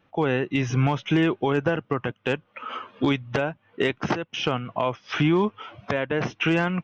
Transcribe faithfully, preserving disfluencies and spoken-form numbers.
Quay is mostly weather protected, with the exception of few pedestrian